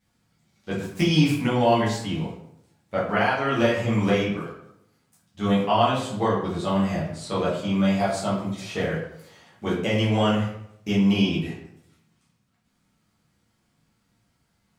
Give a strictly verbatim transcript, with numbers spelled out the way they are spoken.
Let the thief no longer steal, but rather let him labor, doing honest work with his own hands, so that he may have something to share with anyone in need.